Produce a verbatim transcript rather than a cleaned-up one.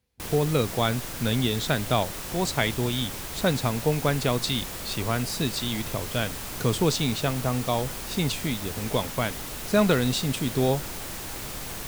颇乐观，能言善道，多才多艺，擅长公关交际，喜欢刺激与挑战，可塑性相当高，兴趣也很广泛。这样的人兴趣多，